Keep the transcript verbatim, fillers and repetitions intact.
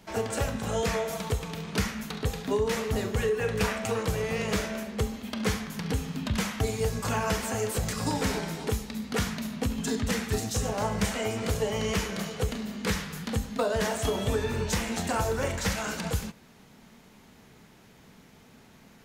The temple, oh, they really got going. The crowd say it's cool to think this job ain't a thing, but as the wind change direction,